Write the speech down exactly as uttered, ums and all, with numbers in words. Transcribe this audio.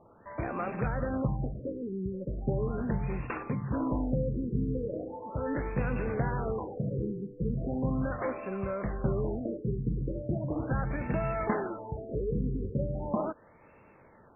Am I driving up the same face? Understand the light. Sleeping in the ocean of faces.